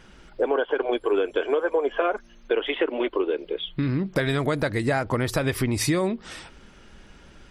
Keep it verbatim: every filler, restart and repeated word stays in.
hemos de ser muy prudentes. No demonizar, pero sí ser muy prudentes. Uh-huh. Teniendo en cuenta que ya con esta definición